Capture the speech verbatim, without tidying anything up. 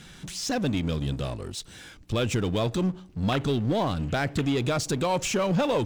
seventy million dollars. Pleasure to welcome Michael Whan back to the Augusta Golf Show. Hello,